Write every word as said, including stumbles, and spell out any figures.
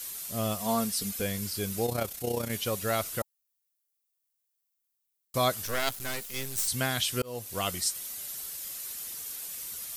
uh, on some things, and we'll have full N H L draft card draft night in Smashville. Robbie.